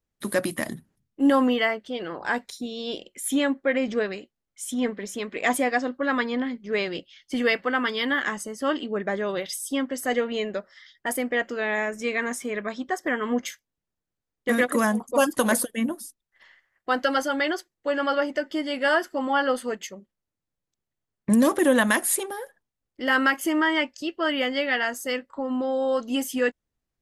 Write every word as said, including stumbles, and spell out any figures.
tu capital? No, mira que no. Aquí siempre llueve. Siempre, siempre. Así haga sol por la mañana, llueve. Si llueve por la mañana, hace sol y vuelve a llover. Siempre está lloviendo. Las temperaturas llegan a ser bajitas, pero no mucho. Yo Ay, creo que es ¿cuán- poco. ¿cuánto más o menos? ¿Cuánto más o menos? Pues lo más bajito que he llegado es como a los ocho. No, pero la máxima. La máxima de aquí podría llegar a ser como dieciocho.